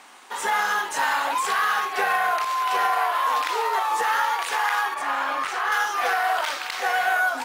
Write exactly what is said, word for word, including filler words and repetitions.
Downtown, town girl, girl. Downtown, downtown girl, girl.